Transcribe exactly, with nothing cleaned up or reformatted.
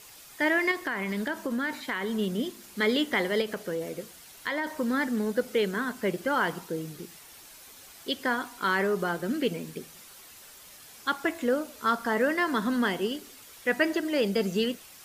Corona కారణంగా కుమార్ శాలినిని మళ్ళీ కలవలేకపోయాడు. అలా కుమార్ మూగ ప్రేమ అక్కడితో ఆగిపోయింది. ఇక ఆరో భాగం వినండి. అప్పట్లో ఆ కరోనా మహమ్మారి ప్రపంచంలో ఎందరి జీవి